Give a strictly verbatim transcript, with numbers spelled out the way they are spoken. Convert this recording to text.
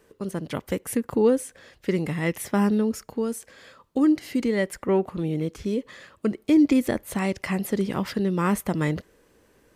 unseren Jobwechselkurs, für den Gehaltsverhandlungskurs und für die Let's Grow Community. Und in dieser Zeit kannst du dich auch für eine Mastermind